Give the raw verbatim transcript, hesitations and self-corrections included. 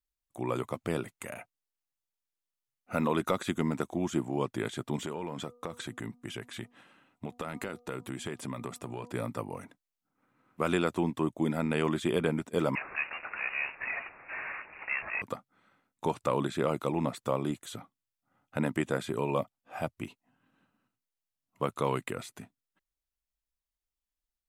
Kulla, joka pelkää. Hän oli kaksikymmentäkuusivuotias ja tunsi olonsa kaksikymppiseksi, mutta hän käyttäytyi seitsemäntoistavuotiaan tavoin. Välillä tuntui, kuin hän ei olisi edennyt elämää. Kohta olisi aika lunastaa liksa. Hänen pitäisi olla happy, vaikka oikeasti.